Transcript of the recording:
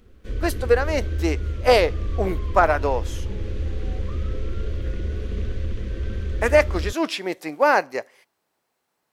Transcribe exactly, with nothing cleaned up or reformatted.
Questo veramente è un paradosso. Ed ecco, Gesù ci mette in guardia.